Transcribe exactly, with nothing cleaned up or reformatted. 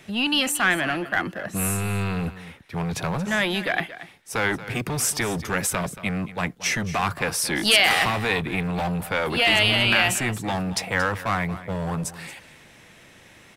Uni assignment on Krampus. Mm. Do you want to tell us? No, you go. So people still dress up in like Chewbacca suits, yeah. covered in long fur with yeah, these yeah, massive, yeah. long, terrifying horns.